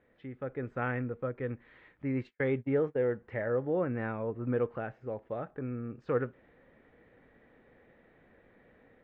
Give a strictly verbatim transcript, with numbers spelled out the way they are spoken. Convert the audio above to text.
She fucking signed the fucking these trade deals that were terrible, and now the middle class is all fucked and sort of